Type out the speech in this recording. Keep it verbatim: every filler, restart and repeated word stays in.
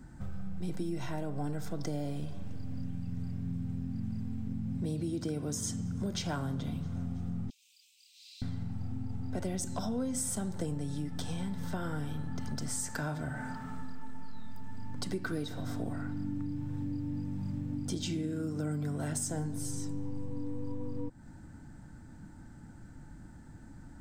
Maybe you had a wonderful day. Maybe your day was more challenging. But there's always something that you can find and discover to be grateful for. Did you learn your lessons?